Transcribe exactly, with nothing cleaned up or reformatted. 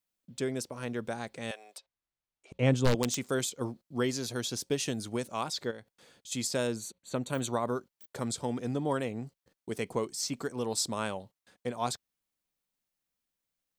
doing this behind her back. And Angela, when she first raises her suspicions with Oscar, she says, sometimes Robert comes home in the morning with a, quote, secret little smile. And Oscar